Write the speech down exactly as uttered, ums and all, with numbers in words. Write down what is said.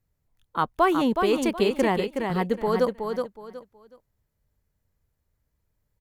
அப்பா என் பேச்ச கேக்குறாரு, அது போதும்.